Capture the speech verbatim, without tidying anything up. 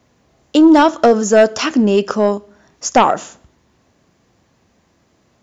Enough of the technical stuff.